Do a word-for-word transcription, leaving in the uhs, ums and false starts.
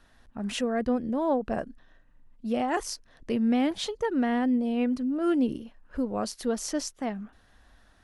I'm sure I don't know, but yes, they mentioned a man named Mooney who was to assist them.